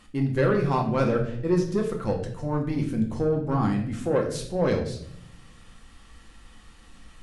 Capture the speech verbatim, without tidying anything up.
In very hot weather, it is difficult to corn beef in cold brine before it spoils.